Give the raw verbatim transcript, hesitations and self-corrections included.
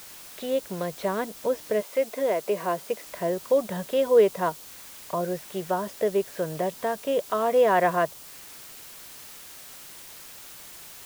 कि एक मचान उस प्रसिद्ध ऐतिहासिक स्थल को ढके हुए था और उसकी वास्तविक सुंदरता के आड़े आ रहा था।